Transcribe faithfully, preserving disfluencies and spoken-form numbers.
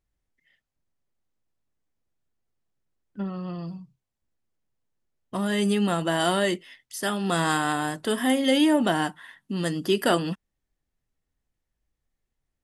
Ừ. Ôi nhưng mà bà ơi, sao mà tôi thấy lý đó bà, mình chỉ cần